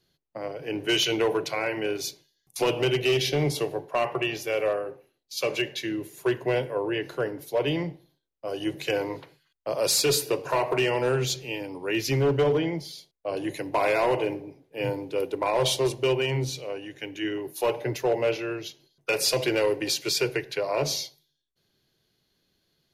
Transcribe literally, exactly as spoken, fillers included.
uh, envisioned over time is flood mitigation. So for properties that are subject to frequent or reoccurring flooding, uh, you can uh, assist the property owners in raising their buildings. Uh, you can buy out and, and uh, demolish those buildings. Uh, you can do flood control measures. That's something that would be specific to us.